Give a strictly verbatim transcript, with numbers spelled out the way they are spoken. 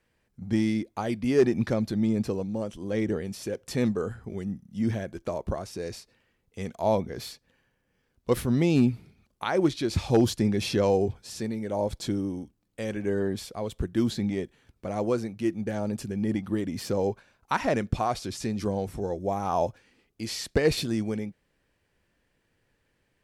The idea didn't come to me until a month later in September when you had the thought process in August. But for me, I was just hosting a show, sending it off to editors. I was producing it, but I wasn't getting down into the nitty gritty. So I had imposter syndrome for a while, especially when it